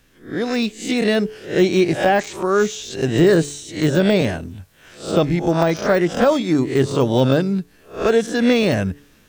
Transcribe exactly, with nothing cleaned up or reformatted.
Really? C N N, facts first, this is a man. Some people might try to tell you it's a woman, but it's a man.